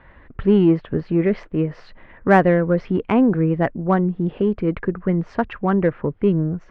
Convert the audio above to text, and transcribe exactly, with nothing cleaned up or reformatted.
Pleased was Eurystheus, rather was he angry that one he hated could win such wonderful things.